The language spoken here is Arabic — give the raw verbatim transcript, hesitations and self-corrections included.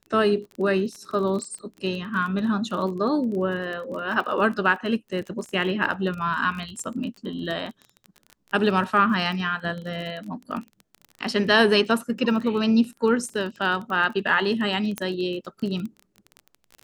طيب كويس خلاص اوكي هعملها ان شاء الله و... وهبقى برضه ابعتلك ت- تبصي عليها قبل ما اعمل سبميت لل قبل ما ارفعها يعني على الموقع، عشان ده زي تاسك كده مطلوب مني في كورس ف... فبيبقى عليها يعني زي تقييم.